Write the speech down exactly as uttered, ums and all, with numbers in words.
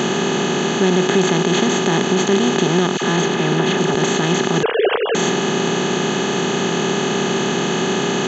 When the presentation started, Mister Lee did not ask very much about the science or